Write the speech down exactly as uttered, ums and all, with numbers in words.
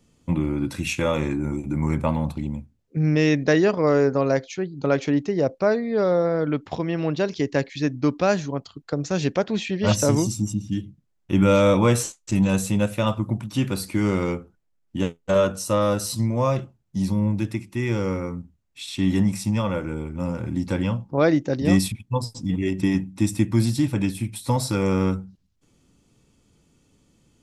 de, de tricheurs et de, de mauvais perdants, entre guillemets. Mais d'ailleurs, euh, dans l'actu- dans l'actualité, il n'y a pas eu euh, le premier mondial qui a été accusé de dopage ou un truc comme ça. J'ai pas tout suivi, Ah je si, si, t'avoue. si, si, si. Et bah ouais, c'est une, c'est une affaire un peu compliquée parce que euh, il y a de ça six mois, ils ont détecté euh, chez Yannick Sinner, là, le- l'un- l'Italien, Ouais, des l'italien. substances. Il a été testé positif à des substances euh,